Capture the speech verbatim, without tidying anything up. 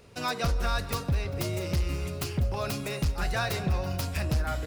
Nga jota jo baby, bonbe ajari no.